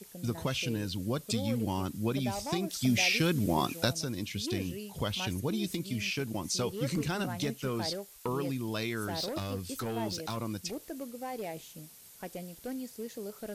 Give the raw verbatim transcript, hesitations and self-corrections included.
the question is, what do you want? What do you think you should want? That's an interesting question. What do you think you should want? So you can kind of get those early layers of goals out on the table.